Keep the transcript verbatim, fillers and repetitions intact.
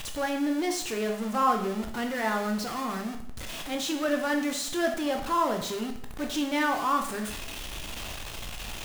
explain the mystery of the volume under Alan's arm, and she would have understood the apology which he now offered